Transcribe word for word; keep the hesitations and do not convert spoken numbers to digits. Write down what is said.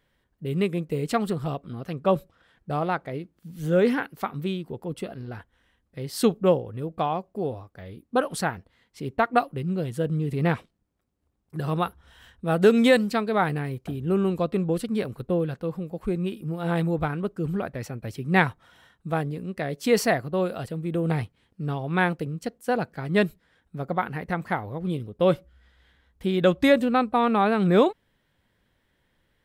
đến nền kinh tế trong trường hợp nó thành công. Đó là cái giới hạn phạm vi của câu chuyện là cái sụp đổ nếu có của cái bất động sản sẽ tác động đến người dân như thế nào. Được không ạ? Và đương nhiên trong cái bài này thì luôn luôn có tuyên bố trách nhiệm của tôi là tôi không có khuyên nghị mua ai mua bán bất cứ một loại tài sản tài chính nào. Và những cái chia sẻ của tôi ở trong video này nó mang tính chất rất là cá nhân và các bạn hãy tham khảo góc nhìn của tôi. Thì đầu tiên chúng ta nói rằng nếu